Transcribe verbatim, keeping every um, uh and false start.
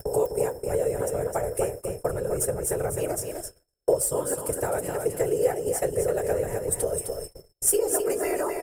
copia vaya Dios a saber para qué, conforme lo dice Marcel Ramírez, o son los que estaban en la fiscalía y se alteró la cadena de custodia. Sí, es lo primero.